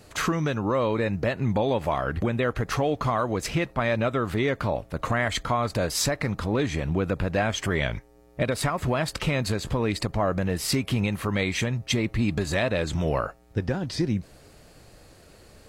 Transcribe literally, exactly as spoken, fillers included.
Truman Road and Benton Boulevard when their patrol car was hit by another vehicle. The crash caused a second collision with a pedestrian. And a Southwest Kansas Police Department is seeking information. J P Bizette has more. The Dodge City